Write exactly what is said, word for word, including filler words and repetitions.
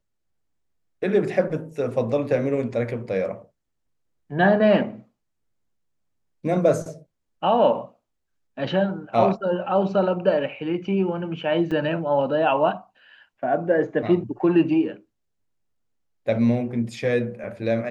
ايه اللي بتحب تفضله تعمله وانت راكب الطياره؟ ان انا انام. نام بس؟ اه، عشان اه. اوصل اوصل ابدا رحلتي وانا مش عايز انام او اضيع وقت، فابدا استفيد اه. بكل دقيقه. طب ممكن تشاهد افلام